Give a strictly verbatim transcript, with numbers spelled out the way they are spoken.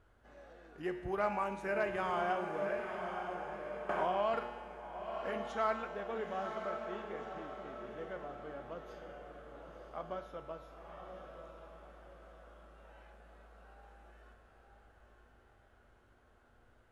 ये पूरा मानसेरा यहाँ आया हुआ है और इंशाल्लाह देखो ये बात सब ठीक है, ठीक ठीक है देखो बात भैया बस अब बस अब बस